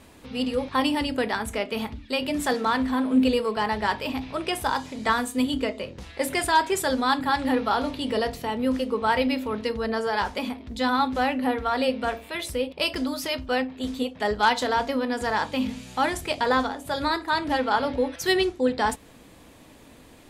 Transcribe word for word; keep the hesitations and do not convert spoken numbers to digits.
Video Honey Honey पर dance करते हैं, लेकिन सलमान खान उनके लिए वो गाना गाते हैं, उनके साथ डांस नहीं करते। इसके साथ ही सलमान खान घर वालों की गलत फहमियों के गुब्बारे भी फोड़ते हुए नजर आते हैं, जहां पर घर वाले एक बार फिर से एक दूसरे पर तीखी तलवार चलाते हुए नजर आते हैं। और इसके अलावा सलमान खान घर वालों को स्विमिंग पूल टास्क